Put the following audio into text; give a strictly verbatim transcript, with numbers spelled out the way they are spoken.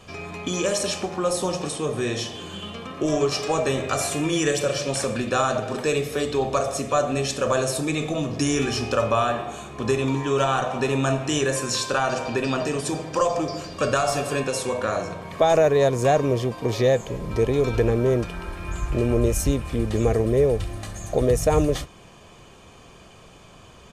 E estas populações, por sua vez, hoje podem assumir esta responsabilidade por terem feito ou participado neste trabalho, assumirem como deles o trabalho, poderem melhorar, poderem manter essas estradas, poderem manter o seu próprio pedaço em frente à sua casa. Para realizarmos o projeto de reordenamento no município de Marromeu, começamos